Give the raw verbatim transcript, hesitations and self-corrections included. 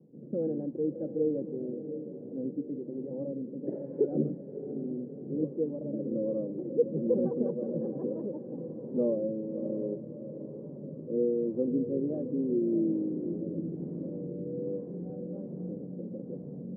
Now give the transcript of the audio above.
Bueno, en la entrevista previa te, nos dijiste que te querías guardar un poco para el programa y pudiste guardar ahí. Lo guardamos. No, eh, eh, son quince días y